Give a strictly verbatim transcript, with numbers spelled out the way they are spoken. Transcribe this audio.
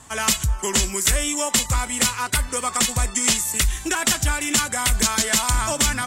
Olumuzeyi wokukabira akaddo bakakuba juisi ngata chali na gagaya obana